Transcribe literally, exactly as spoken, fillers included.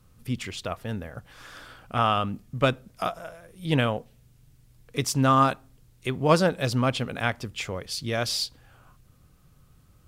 feature stuff in there. Um, but, uh, you know, it's not, it wasn't as much of an active choice. Yes,